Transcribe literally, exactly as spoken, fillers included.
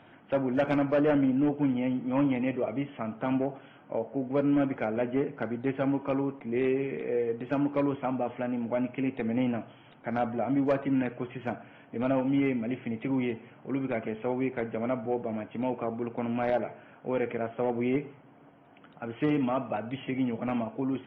sabu lakana baliya mi noku nyonyene do abi santambo ko gouvernement bi ka laje kabi décembre kalo tile décembre kalo samba flani mwani kili temenina kana bla ambi wati mna ko sisan e mana o miye mali finitigu ye olu bi ka ke sababu ka jamana bo ba ma timaw ka bul kono mayala o re kera sababu ye abise ma ba bi shegi nyokana ma ko